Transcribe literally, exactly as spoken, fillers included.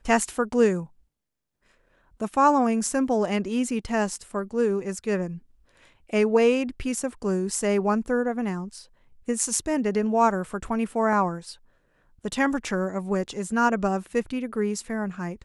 Test for glue. The following simple and easy test for glue is given. A weighed piece of glue, say one-third of an ounce, is suspended in water for twenty-four hours, the temperature of which is not above fifty degrees Fahrenheit.